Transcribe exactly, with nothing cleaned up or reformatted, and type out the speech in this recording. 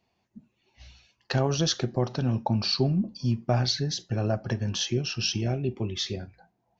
Causes que porten al consum i bases per a la prevenció social i policial.